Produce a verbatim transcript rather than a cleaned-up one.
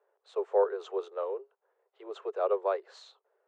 So far as was known, he was without a vice.